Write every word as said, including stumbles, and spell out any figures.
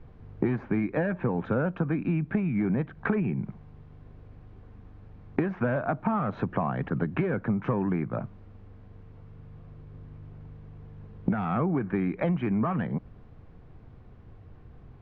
Is the air filter to the E P unit clean? Is there a power supply to the gear control lever? Now, with the engine running,